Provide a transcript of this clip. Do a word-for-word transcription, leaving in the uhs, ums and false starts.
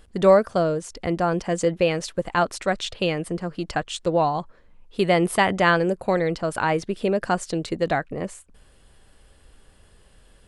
The door closed, and Dantes advanced with outstretched hands until he touched the wall. He then sat down in the corner until his eyes became accustomed to the darkness.